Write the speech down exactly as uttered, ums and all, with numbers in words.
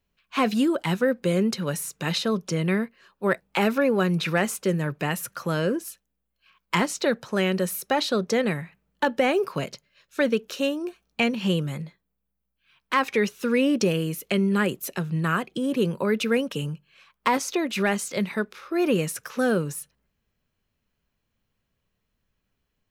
Have you ever been to a special dinner where everyone dressed in their best clothes? Esther planned a special dinner, a banquet, for the king and Haman. After three days and nights of not eating or drinking, Esther dressed in her prettiest clothes.